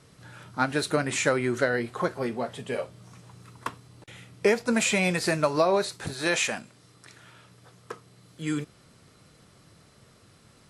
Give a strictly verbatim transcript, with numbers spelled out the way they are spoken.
I'm just going to show you very quickly what to do. If the machine is in the lowest position, you